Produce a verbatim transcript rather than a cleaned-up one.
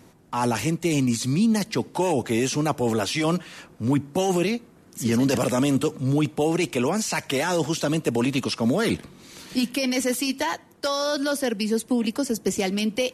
a la gente en Ismina, Chocó, que es una población muy pobre y sí, en un departamento muy pobre y que lo han saqueado justamente políticos como él. Y que necesita todos los servicios públicos, especialmente